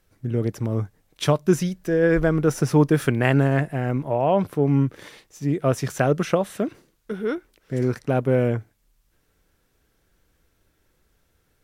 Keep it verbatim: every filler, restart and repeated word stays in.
Wir schauen jetzt mal die Schattenseite, wenn wir das so dürfen nennen, ähm, an, vom an sich selber arbeiten. Mhm. Weil ich glaube,